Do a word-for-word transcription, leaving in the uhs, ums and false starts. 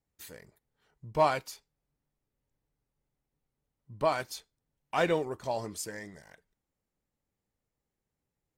thing. But, but, I don't recall him saying that.